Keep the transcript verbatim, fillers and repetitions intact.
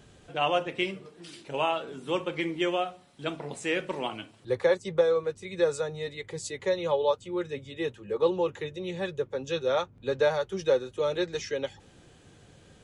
داوا دەکەین کەوا زۆر بە گرنگیەوە لەم پرۆسەیە بڕوانن. لە کارتی بایۆمەتریکدا زانیاریە کەسیەکانی هاوڵاتی وەردەگیرێت و لەگەڵ مۆرکردنی هەر دە پەنجەدا لە داهاتووشدا دەتوانرێت لە شوێنە